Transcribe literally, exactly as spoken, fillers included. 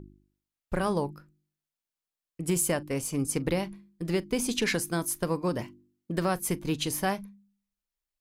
Пролог. десятое сентября две тысячи шестнадцатого года. двадцать три часа